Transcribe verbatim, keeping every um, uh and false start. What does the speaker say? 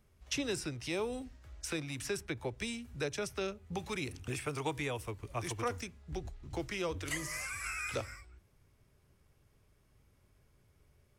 Cine sunt eu să lipsesc pe copii de această bucurie? Deci pentru copii au făcut. Deci, făcut practic, buc- copiii au trimis... da.